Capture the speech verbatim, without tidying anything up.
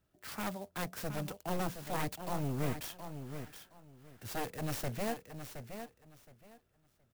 travel accident on a flight en route. So in a severe, in a severe, in a severe